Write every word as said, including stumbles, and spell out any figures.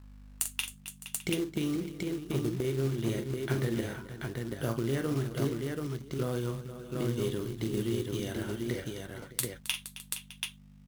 Tin tin bedo liet adada dok liero madit loyo me bedo digri pyera dek.